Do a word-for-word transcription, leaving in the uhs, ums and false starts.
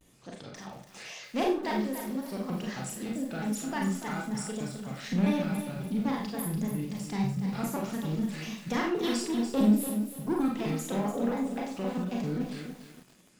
Reflektor. Wenn dann die Information kommt, du hast einen Zugangsdaten, das geht ja super schnell, über das dein Passwort vergeben, dann gehst du in den Google Play Store oder ins App Store von Apple